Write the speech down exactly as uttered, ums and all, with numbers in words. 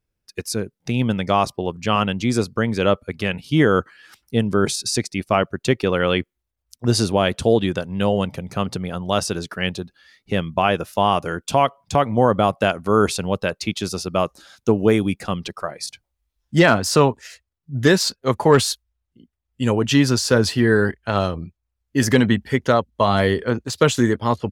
it's a theme in the Gospel of John, and Jesus brings it up again here in verse sixty-five particularly. This is why I told you that no one can come to me unless it is granted him by the Father. Talk talk more about that verse and what that teaches us about the way we come to Christ. Yeah, so this, of course, you know, what Jesus says here um, is going to be picked up by, uh, especially the Apostle